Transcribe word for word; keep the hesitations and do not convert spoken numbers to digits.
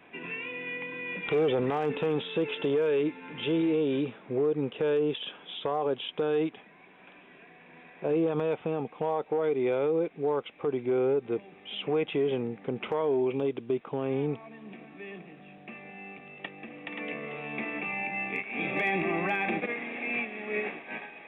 Here's a nineteen sixty-eight G E wooden case, solid state, A M F M clock radio. It works pretty good. The switches and controls need to be cleaned. He's been riding